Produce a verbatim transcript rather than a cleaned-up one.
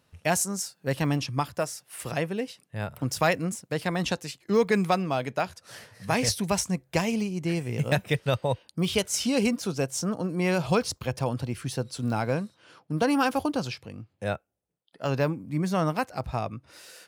Erstens, welcher Mensch macht das freiwillig? Ja. Und zweitens, welcher Mensch hat sich irgendwann mal gedacht, weißt ja. du, was eine geile Idee wäre? Ja, genau. Mich jetzt hier hinzusetzen und mir Holzbretter unter die Füße zu nageln und dann eben einfach runterzuspringen. Ja. Also der, die müssen noch ein Rad abhaben.